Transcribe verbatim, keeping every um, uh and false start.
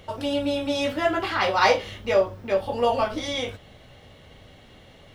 มีมีมีเพื่อนมันถ่ายไว้เดี๋ยวเดี๋ยวคงลงมาพี่